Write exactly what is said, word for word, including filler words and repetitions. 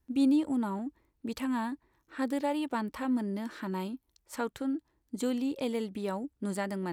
बिनि उनाव बिथाङा हादोरारि बान्था मोननो हानाय सावथुन ज'लि एलएलबिआव नुजादोंमोन।